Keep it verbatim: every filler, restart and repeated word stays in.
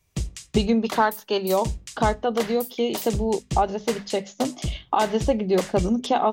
Bir gün bir kart geliyor. Kartta da diyor ki işte bu adrese gideceksin. Adrese gidiyor kadın ki